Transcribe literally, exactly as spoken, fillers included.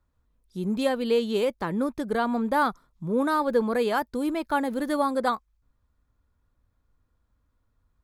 இந்தியாவிலேயே தன்னூத்து கிராமம் தான் மூணாவது முறையா தூய்மைக்கான விருது வாங்குதாம்.